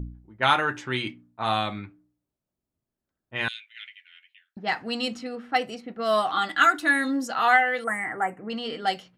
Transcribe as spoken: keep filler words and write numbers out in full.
We gotta retreat. Um, and we gotta get out of here. Yeah, we need to fight these people on our terms. Our land, like we need, like